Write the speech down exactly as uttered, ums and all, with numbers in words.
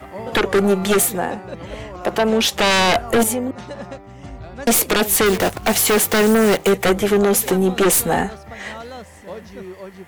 только небесное, потому что земное десять процентов, а все остальное это девяносто небесное.